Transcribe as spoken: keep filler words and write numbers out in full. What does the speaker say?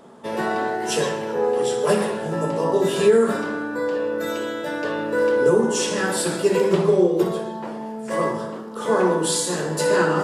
Check. Would you like to own the bubble here? No chance of getting the gold from Carlos Santana.